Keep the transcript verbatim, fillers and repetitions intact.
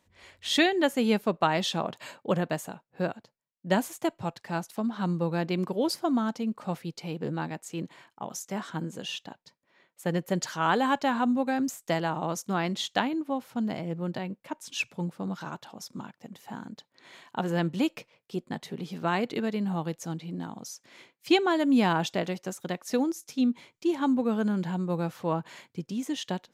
Schön, dass ihr hier vorbeischaut oder besser hört. Das ist der Podcast vom Hamburger, dem großformatigen Coffee Table Magazin aus der Hansestadt. Seine Zentrale hat der Hamburger im Stella-Haus, nur einen Steinwurf von der Elbe und einen Katzensprung vom Rathausmarkt entfernt. Aber sein Blick geht natürlich weit über den Horizont hinaus. Viermal im Jahr stellt euch das Redaktionsteam die Hamburgerinnen und Hamburger vor, die diese Stadt